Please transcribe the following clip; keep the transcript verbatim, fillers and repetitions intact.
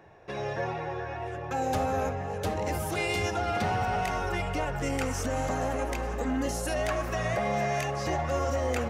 If we've only got this love, a misadventure, oh then